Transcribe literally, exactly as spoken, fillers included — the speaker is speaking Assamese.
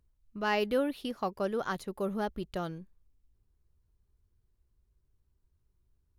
বাইদেউৰ সি সকলো আঁঠু কঢ়োৱা পিটন